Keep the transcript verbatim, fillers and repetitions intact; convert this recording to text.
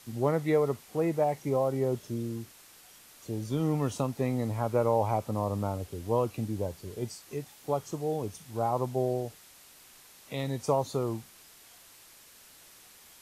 You want to be able to play back the audio to to Zoom or something and have that all happen automatically. Well, it can do that too. It's it's flexible, it's routable, and it's also